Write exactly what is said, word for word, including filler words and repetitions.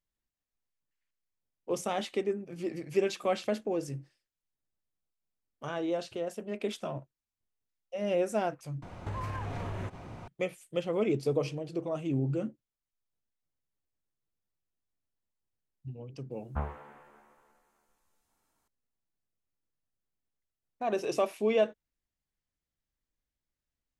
Ou você acha que ele vi- vira de costas e faz pose? Aí acho que essa é a minha questão. É, exato. Meus, meus favoritos. Eu gosto muito do clã Hyuga. Muito bom. Cara, eu só fui a...